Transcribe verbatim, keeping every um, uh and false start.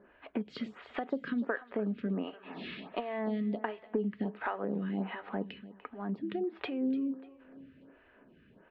it's just such a comfort thing for me. And I think that's probably why I have like one, sometimes two